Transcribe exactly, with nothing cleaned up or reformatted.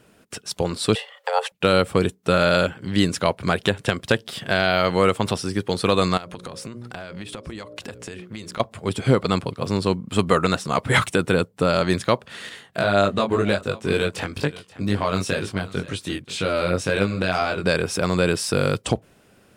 sponsor. Vårt favoritt-vinskapmerke, Temptec, våre fantastiske sponsor av denne podcasten. Hvis du er på jakt etter vinskap, og hvis du hører på den podcasten, så, så bør du nesten være på jakt etter et uh, vinskap. Uh, da bør du lete etter Temptec. De har en serie som heter Prestige-serien. Det er deres, en av deres uh, topp